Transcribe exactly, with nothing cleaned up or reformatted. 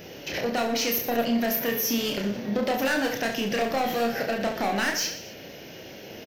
Udało się sporo inwestycji budowlanych, takich drogowych dokonać.